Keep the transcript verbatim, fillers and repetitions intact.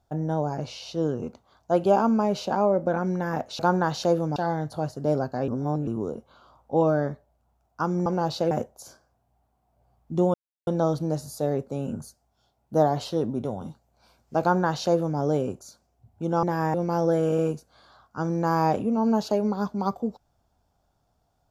I know I should. Like, yeah, I might shower, but I'm not I'm not shaving my showering twice a day like I normally would. Or I'm, I'm not shaving, doing those necessary things that I should be doing. Like, I'm not shaving my legs. You know, I'm not shaving my legs. I'm not, you know, I'm not shaving my, my cuckoo.